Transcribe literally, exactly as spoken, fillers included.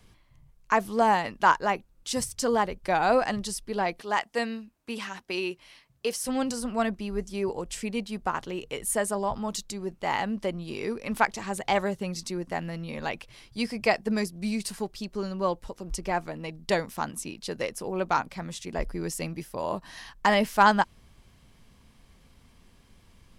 I've learned that, like, just to let it go and just be like, let them be happy. If someone doesn't want to be with you or treated you badly, it says a lot more to do with them than you. In fact, it has everything to do with them than you. Like, you could get the most beautiful people in the world, put them together, and they don't fancy each other. It's all about chemistry, like we were saying before. And I found that